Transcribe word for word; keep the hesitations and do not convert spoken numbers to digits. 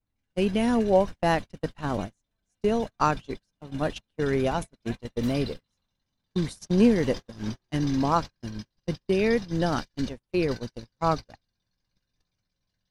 They now walked back to the palace, still objects of much curiosity to the natives, who sneered at them and mocked them, but dared not interfere with their progress.